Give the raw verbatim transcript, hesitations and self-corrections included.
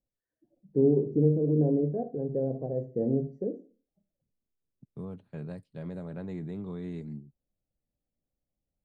¿Tú tienes alguna meta planteada para este año quizás? Yo, la verdad es que la meta más grande que tengo es mm,